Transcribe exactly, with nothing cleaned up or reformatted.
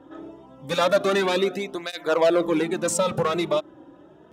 विलादत होने वाली थी, तो मैं घर वालों को लेके दस साल पुरानी बात